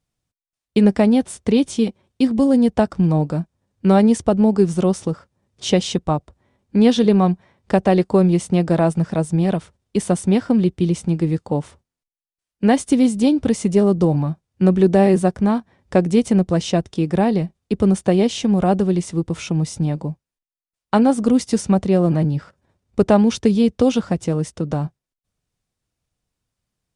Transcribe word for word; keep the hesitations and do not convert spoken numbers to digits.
И, наконец, третьи, их было не так много, но они с подмогой взрослых, чаще пап, нежели мам, катали комья снега разных размеров и со смехом лепили снеговиков. Настя весь день просидела дома, наблюдая из окна, как дети на площадке играли и по-настоящему радовались выпавшему снегу. Она с грустью смотрела на них, потому что ей тоже хотелось туда.